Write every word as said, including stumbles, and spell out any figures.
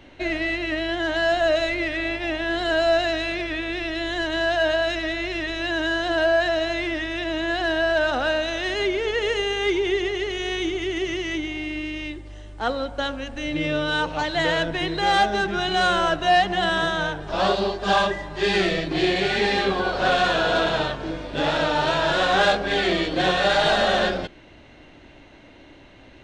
ألطف دنيا وأحلى بلاد بلادنا ألطف دنيا وأحلى بلاد